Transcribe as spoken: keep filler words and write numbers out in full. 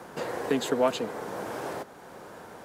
Thanks for watching.